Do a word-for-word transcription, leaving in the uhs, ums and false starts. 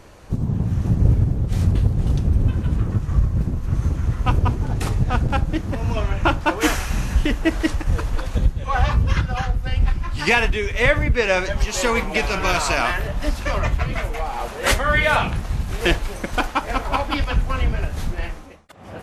You got to do every bit of it just so we can get the bus out. It's going to take a while. Hurry up. I'll be about twenty minutes.